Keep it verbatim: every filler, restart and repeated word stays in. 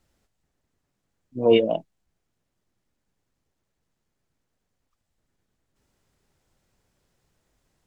वही है।